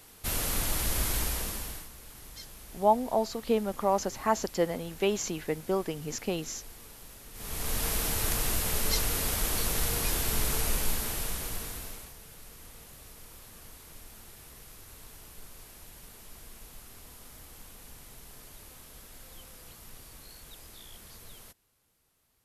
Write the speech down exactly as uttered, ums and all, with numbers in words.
Wong also came across as hesitant and evasive when building his case.